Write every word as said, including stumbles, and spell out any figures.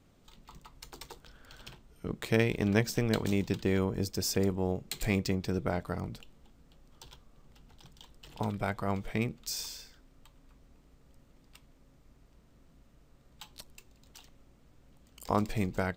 Okay, and next thing that we need to do is disable painting to the background. On background paint. On paint back